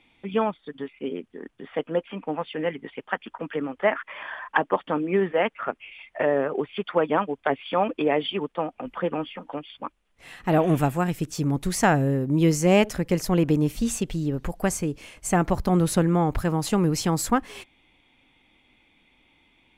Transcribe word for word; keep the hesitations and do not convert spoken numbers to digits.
l'alliance de, ces, de, de cette médecine conventionnelle et de ces pratiques complémentaires apporte un mieux-être euh, aux citoyens, aux patients et agit autant en prévention qu'en soins. Alors, on va voir effectivement tout ça, euh, mieux-être, quels sont les bénéfices et puis euh, pourquoi c'est, c'est important non seulement en prévention mais aussi en soins.